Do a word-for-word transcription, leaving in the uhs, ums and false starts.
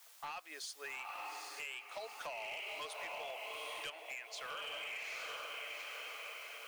obviously a cold call. Most people don't answer.